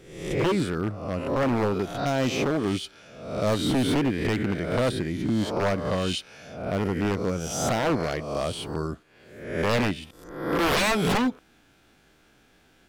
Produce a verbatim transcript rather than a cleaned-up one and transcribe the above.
Hazer on one of the high shoulders of Sioux City to take him into custody. Two squad cars out of the vehicle and a side ride bus were damaged.